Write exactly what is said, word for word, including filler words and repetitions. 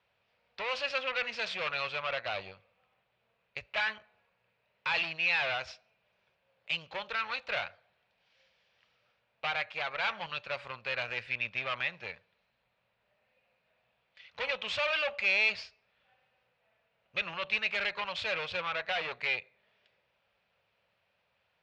Todas esas organizaciones, José Maracayo, están alineadas en contra nuestra para que abramos nuestras fronteras definitivamente. Coño, ¿tú sabes lo que es? Bueno, uno tiene que reconocer, José Maracayo, que